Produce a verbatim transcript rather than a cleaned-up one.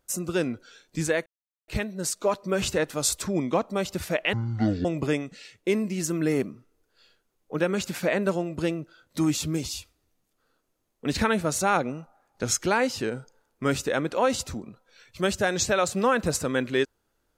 drin. Diese Erkenntnis, Gott möchte etwas tun. Gott möchte Veränderung bringen in diesem Leben. Und er möchte Veränderung bringen durch mich. Und ich kann euch was sagen, das Gleiche möchte er mit euch tun. Ich möchte eine Stelle aus dem Neuen Testament lesen.